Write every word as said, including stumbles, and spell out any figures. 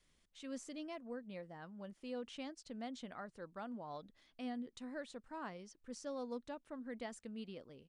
She was sitting at work near them when Theo chanced to mention Arthur Brunwald, and, to her surprise, Priscilla looked up from her desk immediately.